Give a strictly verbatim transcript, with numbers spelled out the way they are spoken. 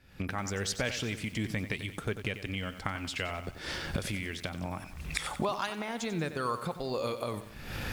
and cons there, especially if you do think that you could get the New York Times job a few years down the line? Well, I imagine that there are a couple of, of